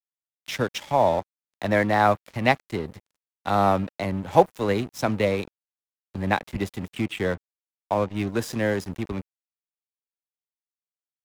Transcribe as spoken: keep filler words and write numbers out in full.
church hall, and they're now connected. Um, and hopefully someday, in the not too distant future, all of you listeners and people in